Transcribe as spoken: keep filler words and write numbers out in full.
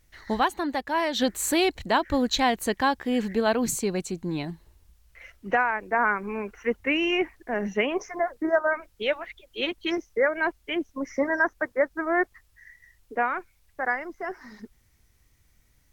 У вас там такая же цепь, да, получается, как и в Беларуси в эти дни? Да, да, цветы, женщины в белом, девушки, дети, все у нас здесь, мужчины нас поддерживают. Да, стараемся.